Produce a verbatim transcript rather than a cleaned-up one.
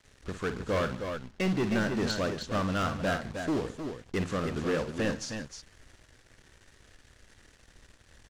preferred the garden, and did not dislike to promenade back and forth in front of the railed fence.